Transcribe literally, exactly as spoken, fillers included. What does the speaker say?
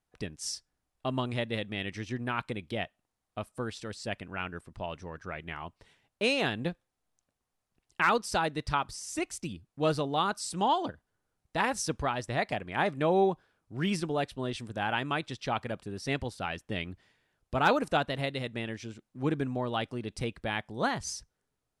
acceptance among head-to-head managers. You're not going to get a first or second rounder for Paul George right now. And outside the top sixty was a lot smaller. That surprised the heck out of me. I have no reasonable explanation for that. I might just chalk it up to the sample size thing. But I would have thought that head-to-head managers would have been more likely to take back less